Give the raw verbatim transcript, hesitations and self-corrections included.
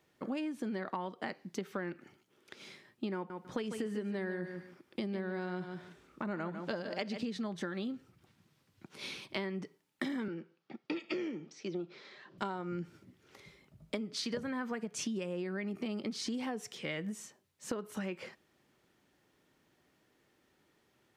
ways, and they're all at different, you know, places, places in their in their uh, I don't know, I don't know uh, educational journey. And excuse me, um, and she doesn't have like a T A or anything, and she has kids, so it's like,